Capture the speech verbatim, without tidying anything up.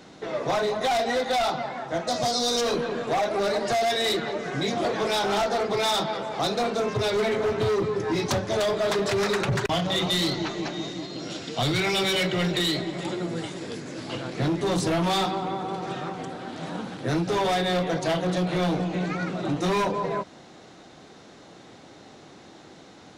వారు ఇంకా అనేక పెద్ద పదవులు వారికి వరించాలని మీ తరఫున నా తరఫున అందరి తరఫున వేడుకుంటూ ఈ చక్కని అవకాశం పార్టీకి అవిరళమైనటువంటి ఎంతో శ్రమ ఎంతో ఆయన యొక్క చాకచక్యం ఎంతో